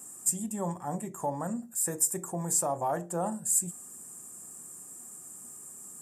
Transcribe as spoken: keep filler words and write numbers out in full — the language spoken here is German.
Präsidium angekommen, setzte Kommissar Walter sich